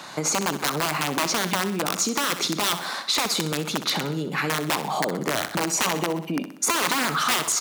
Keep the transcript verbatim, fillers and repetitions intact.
心理单位还有微笑忧郁哦，其实都有提到社群媒体成瘾还有网红的微笑忧郁，所以我就很好奇